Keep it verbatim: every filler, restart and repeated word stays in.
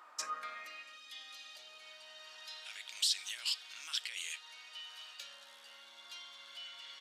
Avec Monseigneur Marc Hayet.